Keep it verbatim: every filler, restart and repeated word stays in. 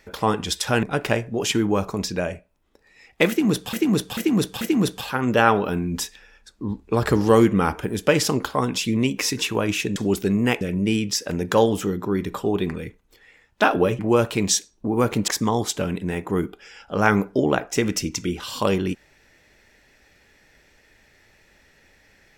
The client just turning, okay, what should we work on today? Everything was, everything was, everything was, everything was planned out and like a roadmap. And it was based on clients' unique situation towards the next, their needs, and the goals were agreed accordingly. That way, working, we're working to milestone in their group, allowing all activity to be highly